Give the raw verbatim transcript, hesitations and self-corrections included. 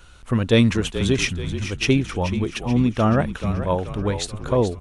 from a dangerous position, have achieved one which only directly involved the waste of coal.